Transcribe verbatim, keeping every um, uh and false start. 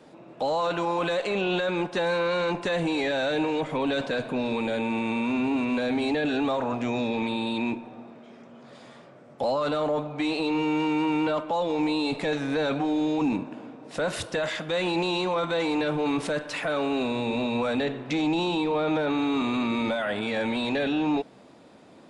قالوا لئن لم تنته يا نوح لتكونن من المرجومين قال رب إن قومي كذبون فافتح بيني وبينهم فتحا ونجني ومن معي من المؤمنين